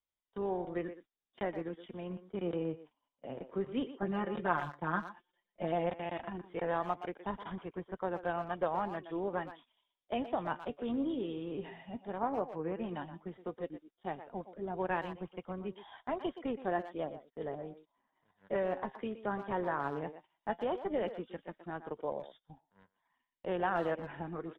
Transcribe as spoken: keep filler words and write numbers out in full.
Tu velo- cioè, velocemente eh, così, quando è arrivata, eh, anzi avevamo apprezzato anche questa cosa per una donna giovane, e insomma, e quindi, eh, però poverina, in questo periodo, cioè, o lavorare in queste condizioni, ha anche scritto alla T S lei, eh, ha scritto anche all'A L E R, la T S gli ha detto di cercarsi un altro posto, e l'A L E R hanno